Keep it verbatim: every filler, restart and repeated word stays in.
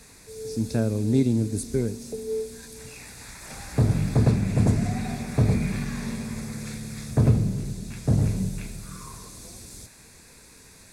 It's entitled Meeting of the Spirits.